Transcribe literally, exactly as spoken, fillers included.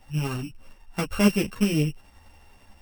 um, a present queen